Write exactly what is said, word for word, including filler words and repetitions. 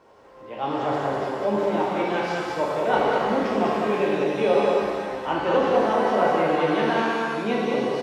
Llegamos hasta los once apenas cogerá, mucho más frío en el interior, ante dos jornadas a las de mañana miércoles.